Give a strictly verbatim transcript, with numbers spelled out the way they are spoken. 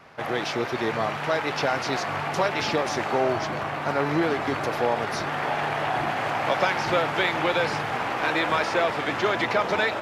A great show today, man. Plenty of chances, plenty of shots at goals, and a really good performance. Well, thanks for being with us. Andy and myself have enjoyed your company.